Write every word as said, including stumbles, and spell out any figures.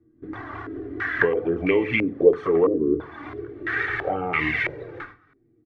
but there's no heat whatsoever. Um,